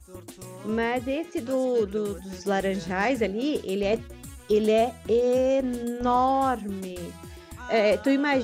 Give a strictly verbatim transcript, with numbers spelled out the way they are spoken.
Mas esse do do dos laranjais ali, ele é ele é enorme. Eh, tu imagi